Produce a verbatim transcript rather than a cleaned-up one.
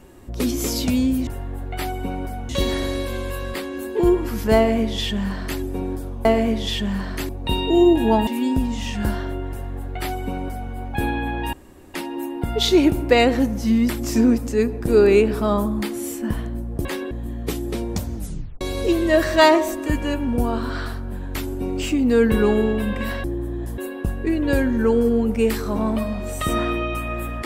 Qui suis-je? Où vais-je? Vais-je? Où en suis-je? J'ai perdu toute cohérence. Il ne reste de moi qu'une longue, une longue errance.